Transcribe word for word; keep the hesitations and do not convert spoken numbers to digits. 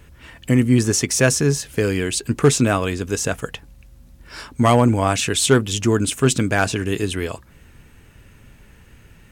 and reviews the successes, failures, and personalities of this effort. Marwan Muasher served as Jordan's first ambassador to Israel.